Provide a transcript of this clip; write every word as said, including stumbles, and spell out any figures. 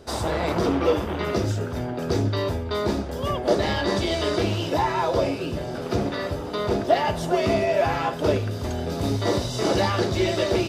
Sang the blues down the Genevieve Highway. That's where I play. Down the Genevieve.